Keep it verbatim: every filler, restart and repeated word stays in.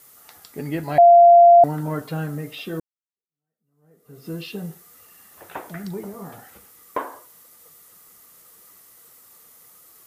Gonna get my one more time, make sure we're in the right position, and we are.